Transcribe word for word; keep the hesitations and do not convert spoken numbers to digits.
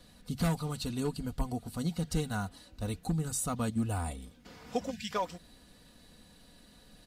Kikao kama cha leo kimepangwa kufanyika tena tarehe kumi na saba Julai. Huku kikao